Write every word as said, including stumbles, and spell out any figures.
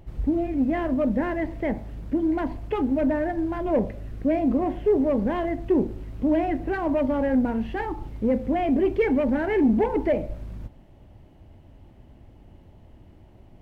Iar vodare set, pun mastoc vodare manoc, pun grosso vosare tu, pun franc vosare marchand, et pun briquet vosare bonté.